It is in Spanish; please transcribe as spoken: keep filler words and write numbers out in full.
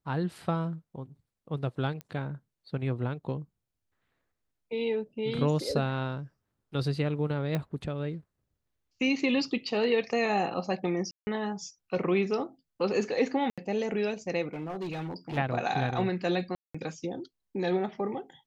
Alfa, on- onda blanca, sonido blanco, Ok, ok, sí, rosa. No sé si alguna vez has escuchado de ellos. sí, sí lo he escuchado y ahorita, o sea, que mencionas ruido, o sea, es, es como meterle ruido al cerebro, ¿no? Digamos, como Claro, para claro. aumentar la concentración, de alguna forma.